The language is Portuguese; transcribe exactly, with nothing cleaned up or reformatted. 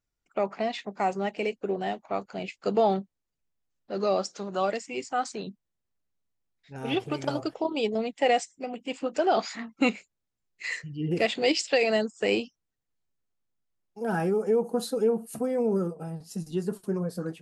Crocante, no caso, não é aquele cru, né? O crocante. Fica bom. Eu gosto. Adoro esse só assim. Ah, De que fruta eu nunca legal. comi. Não me interessa comer muito de fruta, não. Porque eu acho meio estranho, né? Não sei. Ah, eu, eu, consu- eu fui um, esses dias eu fui num restaurante